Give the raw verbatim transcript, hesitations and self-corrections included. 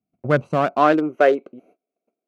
website island vape